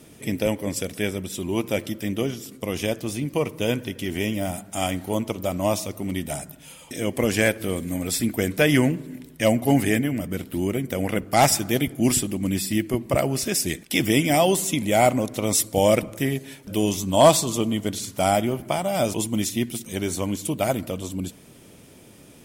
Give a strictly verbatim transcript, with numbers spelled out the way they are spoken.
Então, com certeza absoluta, aqui tem dois projetos importantes que vêm a, a encontro da nossa comunidade. É o projeto número cinquenta e um, é um convênio, uma abertura, então um repasse de recursos do município para a U C C, que vem a auxiliar no transporte dos nossos universitários para os municípios. Eles vão estudar, então, dos municípios.